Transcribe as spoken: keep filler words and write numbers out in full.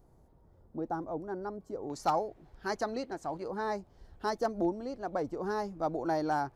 mười tám ống là năm triệu sáu, hai trăm lít là sáu triệu hai, hai trăm bốn mươi lít là bảy triệu hai và bộ này là